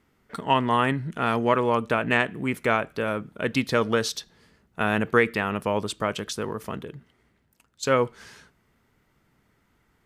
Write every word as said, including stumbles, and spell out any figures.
online, uh, waterlog dot net, we've got uh, a detailed list uh, and a breakdown of all those projects that were funded. So